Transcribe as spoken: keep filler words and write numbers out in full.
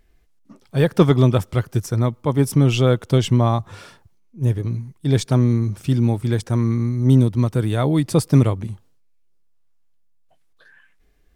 A jak to wygląda w praktyce? No powiedzmy, że ktoś ma, nie wiem, ileś tam filmów, ileś tam minut materiału i co z tym robi?